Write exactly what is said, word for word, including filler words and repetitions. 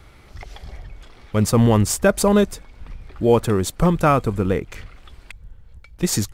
When someone steps on it, water is pumped out of the lake. This is